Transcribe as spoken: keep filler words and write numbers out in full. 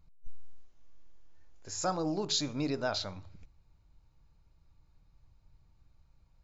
ты самый лучший в мире нашем